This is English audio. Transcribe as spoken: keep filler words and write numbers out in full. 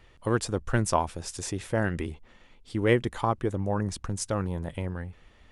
over to the Prince office to see Ferrenby. He waved a copy of the morning's Princetonian at Amory.